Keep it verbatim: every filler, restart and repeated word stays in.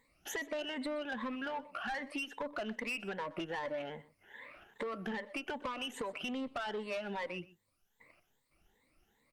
सबसे पहले जो हम लोग हर चीज को कंक्रीट बनाते जा रहे हैं, तो धरती तो पानी सोख ही नहीं पा रही है हमारी।